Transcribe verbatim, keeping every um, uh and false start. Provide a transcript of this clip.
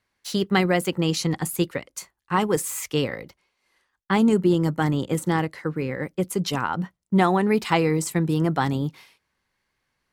keep my resignation a secret. I was scared. I knew being a bunny is not a career, it's a job. No one retires from being a bunny.